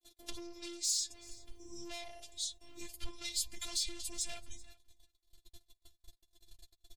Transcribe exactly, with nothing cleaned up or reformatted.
Police laws. Leave police because here's what's happening.